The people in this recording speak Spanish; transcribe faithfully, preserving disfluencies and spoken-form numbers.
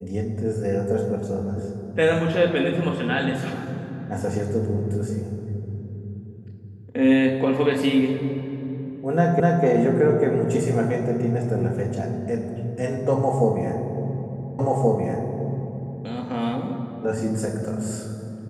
Dientes de otras personas. Te da mucha dependencia emocional eso. Hasta cierto punto, sí. Eh, ¿cuál fobia sigue? Una, una que yo creo que muchísima gente tiene hasta la fecha. Entomofobia. Entomofobia. Ajá. Los insectos.